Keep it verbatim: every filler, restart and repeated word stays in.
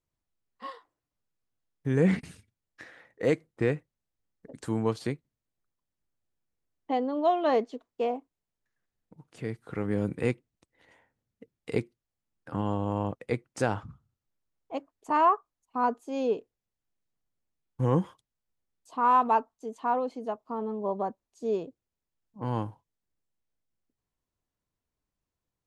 렉, 액, 대? 두 번씩? 되는 걸로 해줄게. 오케이, 그러면 액, 액, 어, 액자. 액자, 자지. 어? 자, 맞지? 자로 시작하는 거 맞지? 어,